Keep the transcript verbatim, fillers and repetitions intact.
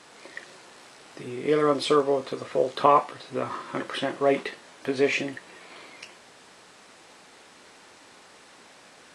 the aileron servo to the full top, or to the one hundred percent right position.